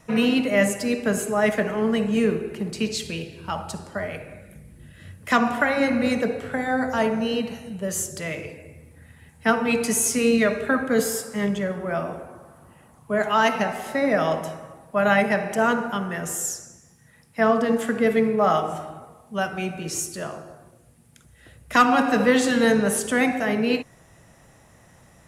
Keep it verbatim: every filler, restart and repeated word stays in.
Need as deep as life, and only you can teach me how to pray. Come pray in me the prayer I need this day. Help me to see your purpose and your will. Where I have failed, what I have done amiss, held in forgiving love, let me be still. Come with the vision and the strength I need